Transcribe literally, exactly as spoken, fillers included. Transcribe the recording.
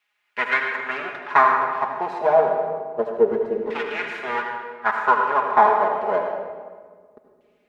Byddai'n gwneud pawb yn hapus iawn os byddai ti'n gwneud ffôn a ffonio pawb adre.